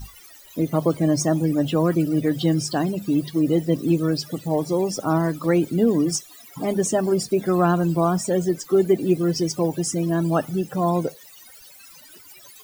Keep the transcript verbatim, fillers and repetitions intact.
Republican Assembly Majority Leader Jim Steineke tweeted that Evers' proposals are great news, and Assembly Speaker Robin Vos says it's good that Evers is focusing on what he called